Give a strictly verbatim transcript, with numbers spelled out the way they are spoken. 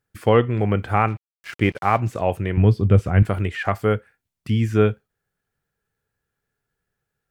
Folgen momentan spät abends aufnehmen muss und das einfach nicht schaffe, diese